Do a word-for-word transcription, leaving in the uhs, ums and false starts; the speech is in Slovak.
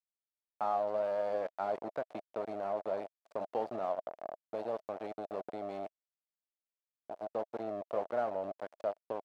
ale aj u takých, ktorí naozaj som poznal a vedel som, že idú s dobrými, s dobrým programom, tak často